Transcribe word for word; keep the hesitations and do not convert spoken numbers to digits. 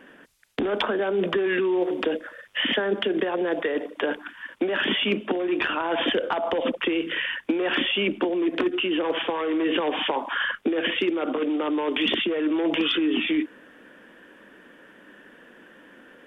Notre-Dame de Lourdes, Sainte Bernadette, merci pour les grâces apportées. Merci pour mes petits-enfants et mes enfants. Merci, ma bonne maman du ciel, mon doux Jésus.